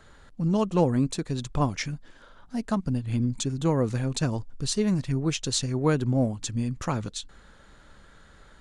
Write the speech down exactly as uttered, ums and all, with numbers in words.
When Lord Loring took his departure, I accompanied him to the door of the hotel, perceiving that he wished to say a word more to me in private.